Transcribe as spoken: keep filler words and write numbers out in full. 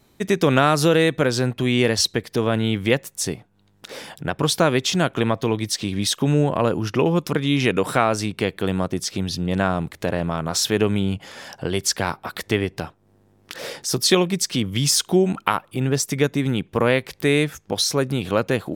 Tyto názory prezentují respektovaní vědci. Naprostá většina klimatologických výzkumů ale už dlouho tvrdí, že dochází ke klimatickým změnám, které má na svědomí lidská aktivita. Sociologický výzkum a investigativní projekty v posledních letech